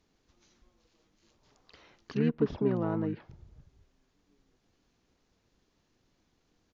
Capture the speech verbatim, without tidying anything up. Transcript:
клипы с миланой